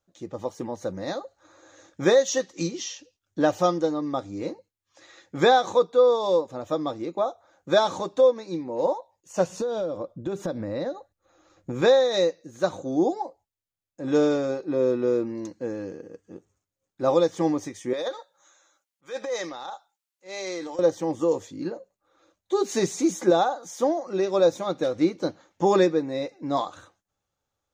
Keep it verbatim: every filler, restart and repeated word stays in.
qui n'est pas forcément sa mère, Ve'eshet ish, la femme d'un homme marié, Ve'achoto, enfin la femme mariée quoi, Ve'achoto me'imo, sa sœur de sa mère, Ve'zachur, le, le, le, euh, la relation homosexuelle, Ve'behema, et la relation zoophile. Toutes ces six-là sont les relations interdites pour les Béné Noach.